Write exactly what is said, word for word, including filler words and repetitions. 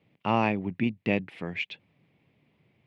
I would be dead first.